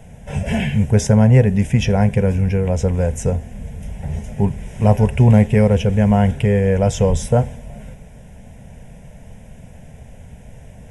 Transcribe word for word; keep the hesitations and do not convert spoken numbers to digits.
in questa maniera è difficile anche raggiungere la salvezza. La fortuna è che ora abbiamo anche la sosta.